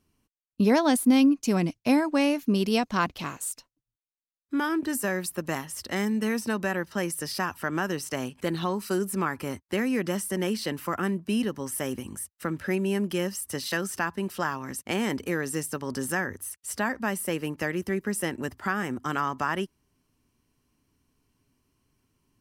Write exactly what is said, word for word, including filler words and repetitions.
You're listening to an Airwave Media Podcast. Mom deserves the best, and there's no better place to shop for Mother's Day than Whole Foods Market. They're your destination for unbeatable savings, from premium gifts to show-stopping flowers and irresistible desserts. Start by saving thirty-three percent with Prime on all body